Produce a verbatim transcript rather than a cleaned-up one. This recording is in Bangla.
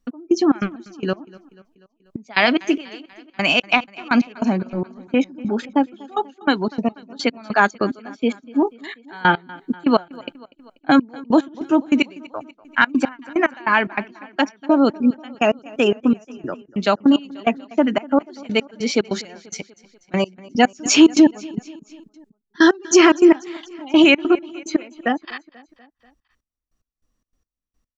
এরকম কিছু মানুষ ছিল যারা বেসিক্যালি মানে এ একটা মানুষের কথা আমি বলব, সে শুধু বসে থাকতো, সবসময় বসে থাকতো। সে কোন কাজ করত না। সে শুধু আ কি বলে আ বসে, বসে প্রকৃতি দেখত। আমি জানি না তার বাকি সব কাজ কিভাবে হতো, কিন্তু তার ক্যারেক্টারটা এরকমই ছিল। যখনই একজনের সাথে দেখা হতো সে দেখতো যে সে বসে আছে। মানে জাস্ট চেঞ্জ হচ্ছে। আমি জানি না এরকম কিছু একটা